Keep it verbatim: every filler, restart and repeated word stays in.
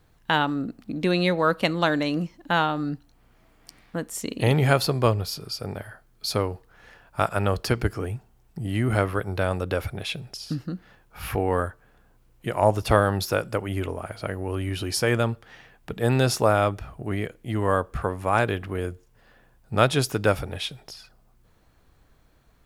um, doing your work and learning. Um, let's see. And you have some bonuses in there. So uh, I know typically you have written down the definitions mm-hmm. for you know, all the terms that, that we utilize. I will usually say them, but in this lab, we you are provided with not just the definitions,